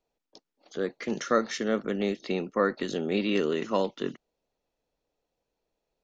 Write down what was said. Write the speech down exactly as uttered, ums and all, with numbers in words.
The construction of a new theme park is immediately halted.